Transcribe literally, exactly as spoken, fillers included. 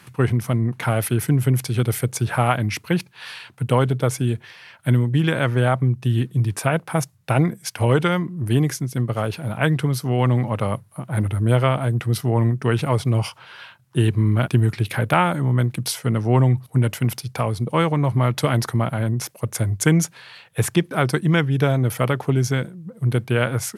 Ansprüchen von K f W fünfundfünfzig oder vierzig H entspricht, bedeutet, dass Sie eine Immobilie erwerben, die in die Zeit passt. Dann ist heute wenigstens im Bereich einer Eigentumswohnung oder ein oder mehrere Eigentumswohnungen durchaus noch eben die Möglichkeit da. Im Moment gibt es für eine Wohnung hundertfünfzigtausend Euro nochmal zu eins Komma eins Prozent Zins. Es gibt also immer wieder eine Förderkulisse, unter der es